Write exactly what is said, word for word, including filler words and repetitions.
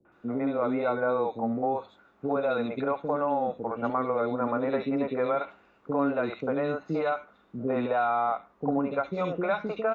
también lo había hablado con vos fuera del micrófono, por llamarlo de alguna manera, y tiene que ver con la diferencia de la comunicación clásica